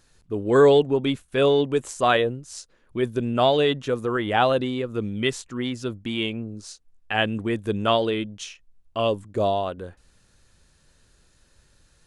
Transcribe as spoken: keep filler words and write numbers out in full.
The world will be filled with science, with the knowledge of the reality of the mysteries of beings, and with the knowledge of God.